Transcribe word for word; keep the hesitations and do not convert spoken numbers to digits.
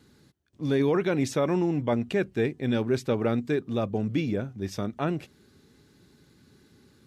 Le organizaron un banquete en el restaurante La Bombilla de San Ángel.